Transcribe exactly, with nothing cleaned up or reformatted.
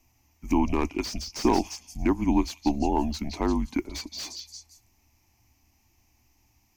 though not essence itself, nevertheless belongs entirely to essence.